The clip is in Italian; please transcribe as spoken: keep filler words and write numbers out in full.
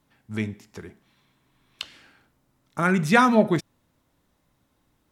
ventitré. Analizziamo questi